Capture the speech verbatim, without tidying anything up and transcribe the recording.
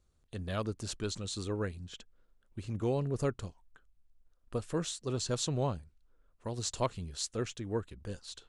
And now that this business is arranged, we can go on with our talk. But first let us have some wine, for all this talking is thirsty work at best.